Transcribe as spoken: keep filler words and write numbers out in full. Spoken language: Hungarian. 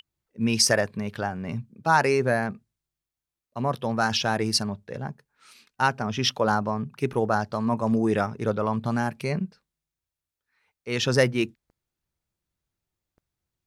mi szeretnék lenni. Pár éve a Martonvásári, hiszen ott élek, általános iskolában kipróbáltam magam újra irodalomtanárként, és az egyik